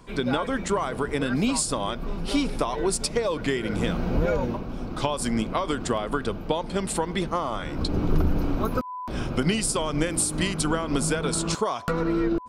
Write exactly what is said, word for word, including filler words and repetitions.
Another driver in a Nissan he thought was tailgating him, causing the other driver to bump him from behind. What the? The Nissan then speeds around Mazzetta's truck